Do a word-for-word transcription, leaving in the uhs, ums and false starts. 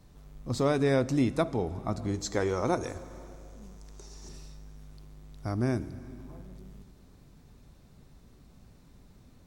Och så är det att lita på att Gud ska göra det. Amen.